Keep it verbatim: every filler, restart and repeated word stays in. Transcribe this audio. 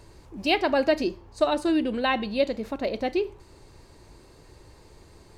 jeetabal tati so a sowi ɗum laabi jeetati fota e tati